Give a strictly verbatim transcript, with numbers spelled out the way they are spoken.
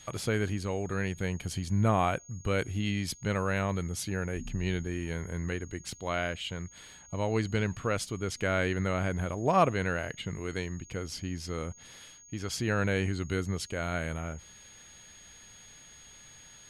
Not to say that he's old or anything, because he's not, but he's been around in the C R N A community and, and made a big splash. And I've always been impressed with this guy, even though I hadn't had a lot of interaction with him, because he's a, he's a C R N A who's a business guy. And I,